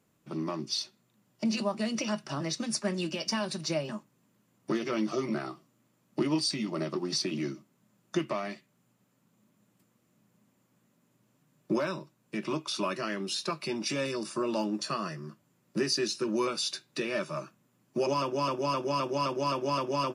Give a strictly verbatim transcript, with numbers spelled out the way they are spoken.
months. And you are going to have punishments when you get out of jail. We are going home now. We will see you whenever we see you. Goodbye. Well, it looks like I am stuck in jail for a long time. This is the worst day ever. Wah wah wah wah wah wah wah wah wah.